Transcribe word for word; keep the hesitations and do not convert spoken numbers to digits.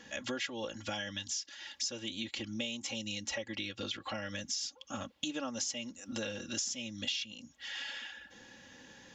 virtual environments so that you can maintain the integrity of those requirements, um, even on the same the, the same machine.